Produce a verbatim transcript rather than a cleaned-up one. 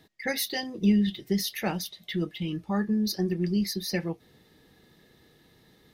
Kirsten used this trust to obtain pardons and the release of several.